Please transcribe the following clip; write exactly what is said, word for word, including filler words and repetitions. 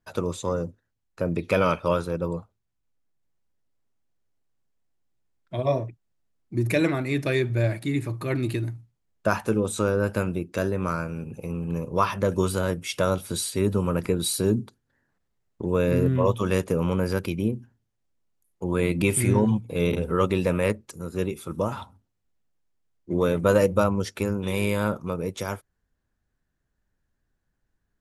تحت الوصاية، كان بيتكلم عن الحوار زي ده برضه. اه، بيتكلم عن ايه؟ طيب احكي لي، فكرني كده. تحت الوصاية ده كان بيتكلم عن إن واحدة جوزها بيشتغل في الصيد ومراكب الصيد، ومراته امم. اللي هي تبقى منى زكي دي. وجه في يوم امم. آه، الراجل ده مات غرق في البحر. وبدأت بقى المشكلة إن هي ما بقتش عارفة